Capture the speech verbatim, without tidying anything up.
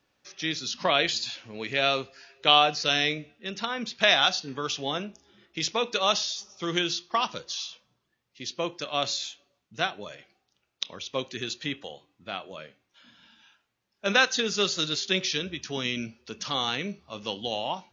Jesus Christ, when we have God saying, in times past, in verse one, he spoke to us through his prophets. He spoke to us that way, or spoke to his people that way. And that tells us the distinction between the time of the law